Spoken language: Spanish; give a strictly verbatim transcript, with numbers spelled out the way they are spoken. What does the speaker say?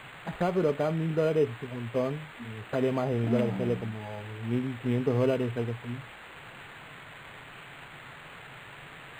Acá, pero acá mil dólares es un montón, sale más de mil dólares, sale como mil quinientos dólares, algo así.